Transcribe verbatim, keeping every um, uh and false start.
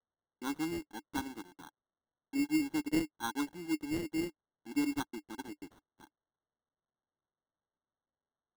대상을 없다는 겁니다. 일부 유서들의 과거 행위 등에 대해 우려를 받고 있다고 밝혔습니다.